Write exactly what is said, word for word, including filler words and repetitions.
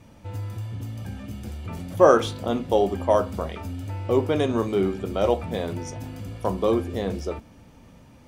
First, unfold the card frame. Open and remove the metal pins from both ends of